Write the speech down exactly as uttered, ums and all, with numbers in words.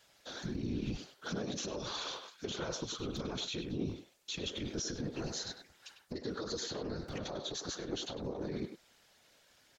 I no i co? Jeszcze raz powtórzę, dwanaście dni ciężkiej, intensywnej pracy. Nie tylko ze strony Rafała Trzaskowskiego sztabu, ale i